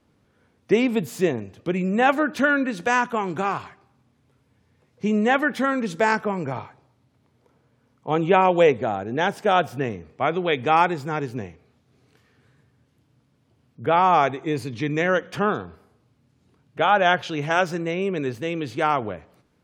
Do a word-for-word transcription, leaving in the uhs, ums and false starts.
David sinned, but he never turned his back on God. He never turned his back on God. On Yahweh God, and that's God's name. By the way, God is not his name. God is a generic term. God actually has a name, and his name is Yahweh.